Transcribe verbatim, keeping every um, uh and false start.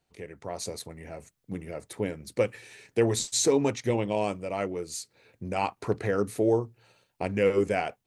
process when you have when you have twins. But there was so much going on that I was not prepared for. I know that